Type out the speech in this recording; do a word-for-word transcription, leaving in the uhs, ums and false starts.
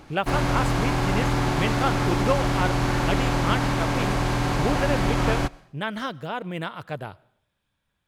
ᱞᱟᱯᱷᱟᱝ ᱟᱸᱥ ᱢᱤᱫ ᱡᱤᱱᱤᱥ, ᱢᱮᱱᱠᱷᱟᱱ ᱩᱫᱽᱜᱟᱹᱣ ᱟᱨ ᱟᱹᱰᱤ ᱟᱸᱴ ᱠᱟᱹᱯᱤ ᱢᱩᱫᱽᱨᱮ ᱢᱤᱫᱴᱟᱝ ᱱᱟᱱᱦᱟ ᱜᱟᱨ ᱢᱮᱱᱟᱜ ᱟᱠᱟᱫᱟ ᱾